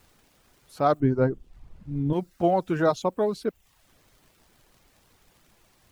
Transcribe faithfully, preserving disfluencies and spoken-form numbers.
sabe? Da- No ponto já, só para você